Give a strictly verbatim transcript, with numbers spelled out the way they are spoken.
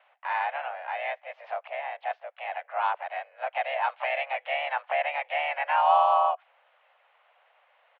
I don't know, I guess this is okay. I'm just looking at a graph and then look at it, I'm fading again, I'm fading again, and oh!